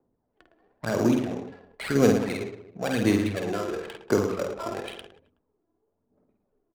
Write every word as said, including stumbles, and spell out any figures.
While we hold truancy, when it is even noticed, goes unpunished.